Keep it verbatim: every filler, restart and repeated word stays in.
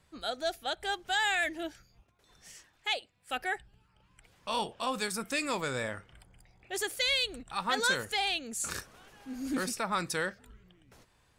Motherfucker burn! Hey, fucker! Oh, oh, there's a thing over there! There's a thing! A hunter! I love things! First a hunter.